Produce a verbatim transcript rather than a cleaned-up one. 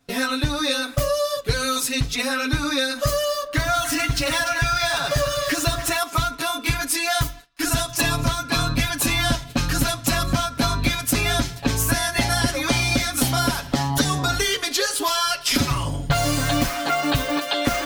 Hallelujah. Girls hit you, hallelujah. Girls hit you, hallelujah. Cause Uptown Funk don't give it to you. Cause Uptown Funk don't give it to you. Cause Uptown Funk don't give it to you. Saturday night we in the spot. Don't believe me, just watch. Come on.